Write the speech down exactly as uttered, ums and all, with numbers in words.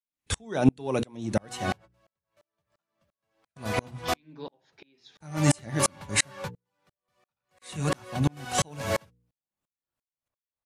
突然多了这么一沓钱。老公，刚刚那钱是怎么回事？是有打房东那偷来的？